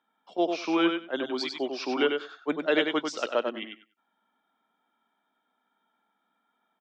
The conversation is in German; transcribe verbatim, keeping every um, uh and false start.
Hochschulen, eine Musikhochschule und eine Kunstakademie.